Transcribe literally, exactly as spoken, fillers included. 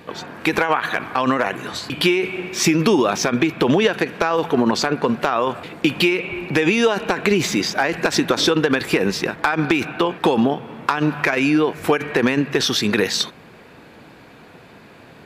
que trabajan a honorarios y que sin duda se han visto muy afectados, como nos han contado, y que debido a esta crisis, a esta situación de emergencia, han visto cómo han caído fuertemente sus ingresos.